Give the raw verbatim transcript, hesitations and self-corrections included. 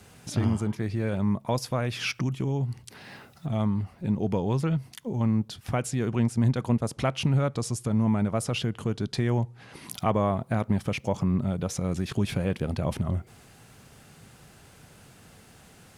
Deswegen oh. sind wir hier im Ausweichstudio ähm, in Oberursel. Und falls ihr übrigens im Hintergrund was platschen hört, das ist dann nur meine Wasserschildkröte Theo. Aber er hat mir versprochen, äh, dass er sich ruhig verhält während der Aufnahme.